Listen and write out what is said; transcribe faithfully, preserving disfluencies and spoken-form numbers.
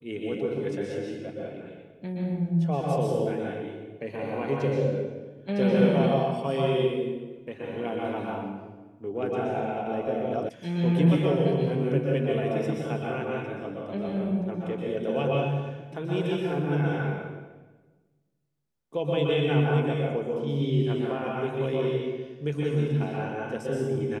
เองว่าตัวเองจะใช้ชีวิตแบบไหนชอบโซนไหนไปหามาให้เจอเจอแล้วก็ค่อยไปหางานทำหรือว่าจะอะไรก็แล้วผมคิดว่าตรงนั้นเป็นเป็นอะไรที่สำคัญมากนะสำหรับทำเก็บเรียนแต่ว่าทั้งนี้ทั้งนั้นนะก็ไม่แนะนำให้กับคนที่ทางบ้านไม่ค่อยไม่ค่อยมีฐานะจะสู้ดีนะ